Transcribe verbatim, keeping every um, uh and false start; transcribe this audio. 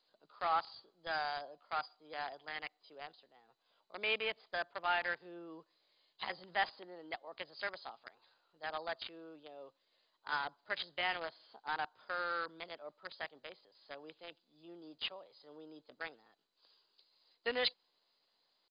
across the across the uh, Atlantic to Amsterdam. Or maybe it's the provider who has invested in a network as a service offering that'll let you, you know, uh, purchase bandwidth on a per minute or per second basis. So we think you need choice, and we need to bring that. Then there's